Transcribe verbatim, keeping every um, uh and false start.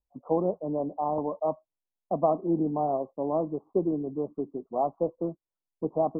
Dakota, and then Iowa up about eighty miles. The largest city in the district is Rochester, which happens